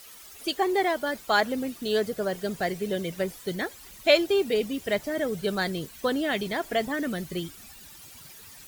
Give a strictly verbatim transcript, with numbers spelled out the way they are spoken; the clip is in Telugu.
సికందరాబాద్ పార్లమెంట్ నియోజకవర్గం పరిధిలో నిర్వహిస్తున్న హెల్తీ బేబీ ప్రచార ఉద్యమాన్ని కొనియాడిన ప్రధానమంత్రి.